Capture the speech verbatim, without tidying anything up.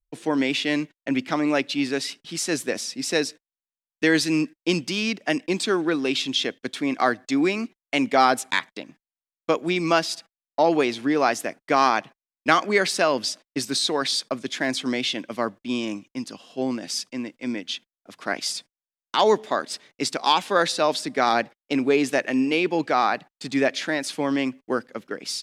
formation and becoming like Jesus, he says this. He says, there is an, indeed an interrelationship between our doing and God's acting. But we must always realize that God, not we ourselves, is the source of the transformation of our being into wholeness in the image of Christ. Our part is to offer ourselves to God in ways that enable God to do that transforming work of grace.